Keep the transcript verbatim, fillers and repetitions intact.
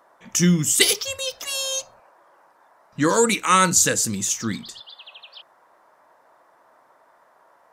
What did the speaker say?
To Sesame Street? You're already on Sesame Street.